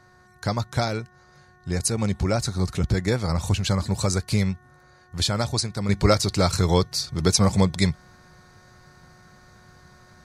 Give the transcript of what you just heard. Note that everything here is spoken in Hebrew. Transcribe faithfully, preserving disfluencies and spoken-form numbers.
כמה קל לייצר מניפולציה כזאת כלפי גבר. אנחנו חושבים שאנחנו חזקים, ושאנחנו עושים את המניפולציות לאחרות, ובעצם אנחנו מאוד פגיעים.